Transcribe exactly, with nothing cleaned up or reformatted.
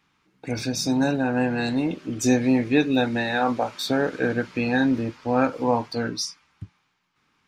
Professionnel la même année, il devient vite le meilleur boxeur européen des poids welters.